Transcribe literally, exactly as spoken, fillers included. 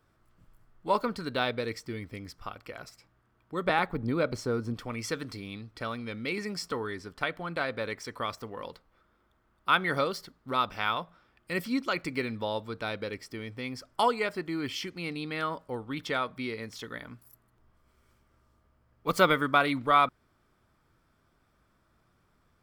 Welcome to the Diabetics Doing Things podcast. We're back with new episodes in twenty seventeen, telling the amazing stories of type one diabetics across the world. I'm your host, Rob Howe, and if you'd like to get involved with Diabetics Doing Things, all you have to do is shoot me an email or reach out via Instagram. What's up, everybody? Rob